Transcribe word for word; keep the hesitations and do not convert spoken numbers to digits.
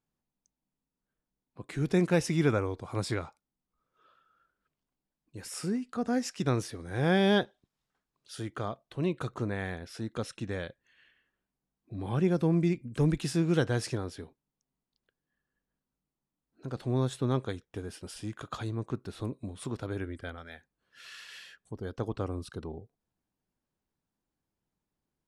もう急展開すぎるだろうと、話が。いや、スイカ大好きなんすよね。スイカ。とにかくね、スイカ好きで、周りがドンびドン引きするぐらい大好きなんすよ。なんか友達となんか行ってですね、スイカ買いまくって、そのもうすぐ食べるみたいなね、ことやったことあるんすけど、